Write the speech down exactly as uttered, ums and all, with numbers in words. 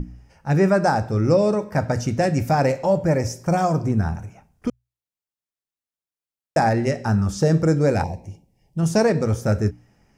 aveva dato loro capacità di fare opere straordinarie. Tutte le battaglie hanno sempre due lati. Non sarebbero state